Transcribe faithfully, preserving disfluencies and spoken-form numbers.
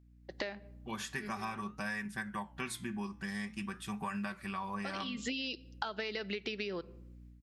पौष्टिक आहार होता है। इनफैक्ट डॉक्टर्स भी बोलते हैं कि बच्चों को अंडा खिलाओ, या इजी अवेलेबिलिटी भी होती